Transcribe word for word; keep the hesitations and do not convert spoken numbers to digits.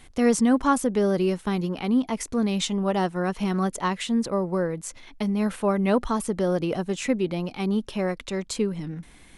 There is no possibility of finding any explanation whatever of Hamlet's actions or words, and therefore no possibility of attributing any character to him.